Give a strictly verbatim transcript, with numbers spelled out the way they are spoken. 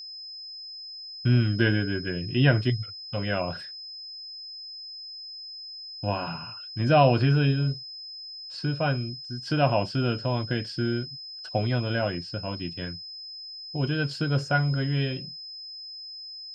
嗯，对对对对，营养均衡很重要啊。哇，你知道我其实吃饭只吃到好吃的，通常可以吃同样的料理吃好几天。我觉得吃个三个月